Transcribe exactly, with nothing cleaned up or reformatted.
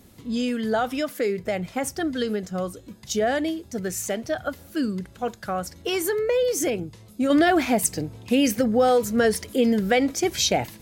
You love your food, then Heston Blumenthal's Journey to the Centre of Food podcast is amazing. You'll know Heston. He's the world's most inventive chef